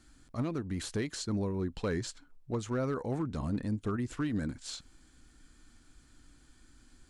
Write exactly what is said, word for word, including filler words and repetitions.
Another beefsteak, similarly placed, was rather overdone in thirty-three minutes.